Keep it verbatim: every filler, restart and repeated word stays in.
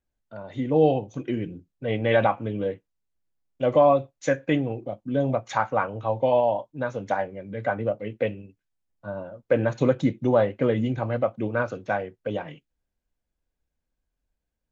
อ่าฮีโร่คนอื่นในในระดับหนึ่งเลยแล้วก็เซตติ้งแบบเรื่องแบบฉากหลังเขาก็น่าสนใจเหมือนกันด้วยการที่แบบเอ้ยเป็นอ่าเป็นนักธุรกิจด้วยก็เลยยิ่งทำให้แบบดูน่าสนใจไปใหญ่